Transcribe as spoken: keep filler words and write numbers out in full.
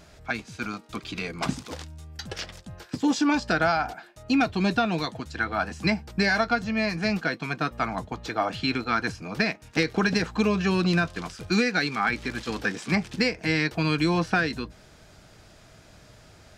はい、スルッと切れますと。そうしましたら、今止めたのがこちら側ですね。で、あらかじめ前回止めたったのがこっち側、ヒール側ですので、えー、これで袋状になってます。上が今開いてる状態ですね。で、えー、この両サイド